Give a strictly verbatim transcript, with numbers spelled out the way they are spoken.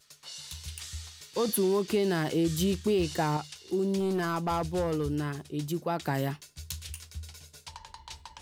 Otu nwoke na-eji kpee ka onye na-agba bọọlụ na-ejikwa ka ya.